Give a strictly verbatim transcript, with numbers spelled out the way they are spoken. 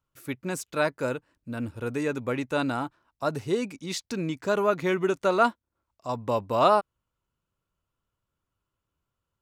Fitness tracker ನನ್ ಹೃದಯದ್ ಬಡಿತನ ಅದ್ಹೇಗ್ ಇಷ್ಟ್ ನಿಖರ್ವಾಗ್ ಹೇಳ್ಬಿಡತ್ತಲ, ಅಬ್ಬಬ್ಬಾ!